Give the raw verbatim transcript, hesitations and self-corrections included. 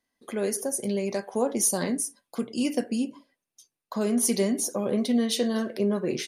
Cloisters in later core designs could either be coincidence or intentional innovation.